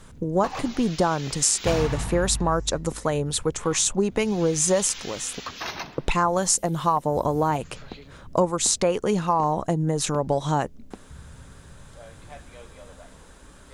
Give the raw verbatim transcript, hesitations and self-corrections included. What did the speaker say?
What could be done to stay the fierce march of the flames which were sweeping resistlessly over palace and hovel alike, over stately hall and miserable hut?